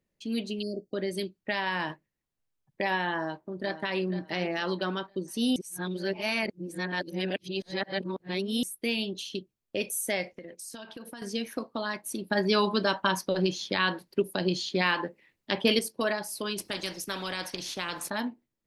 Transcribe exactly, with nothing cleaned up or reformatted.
tinha o dinheiro, por exemplo, para para contratar, aí um- é, alugar uma cozinha, precisamos mulheres, nada, já era inexistente, etcétera. Só que eu fazia chocolate, sim, fazia ovo da Páscoa recheado, trufa recheada, aqueles corações para Dia dos Namorados recheados, sabe?